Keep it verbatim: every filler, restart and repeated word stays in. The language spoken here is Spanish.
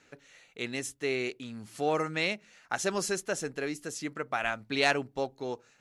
en este informe. Hacemos estas entrevistas siempre para ampliar un poco